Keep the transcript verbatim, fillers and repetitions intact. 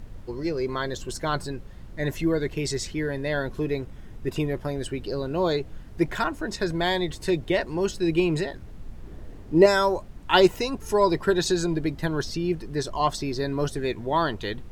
really, minus Wisconsin and a few other cases here and there, including the team they're playing this week, Illinois, the conference has managed to get most of the games in. Now, I think for all the criticism the Big Ten received this offseason, most of it warranted,